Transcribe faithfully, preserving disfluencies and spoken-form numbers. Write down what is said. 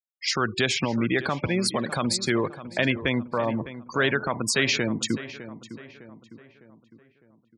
traditional media companies when it comes to anything from greater compensation to